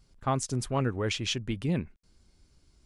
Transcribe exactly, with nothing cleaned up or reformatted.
Constance wondered where she should begin.